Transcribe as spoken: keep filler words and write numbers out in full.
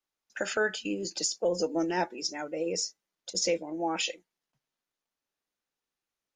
prefer to use disposable nappies nowadays to save on washing.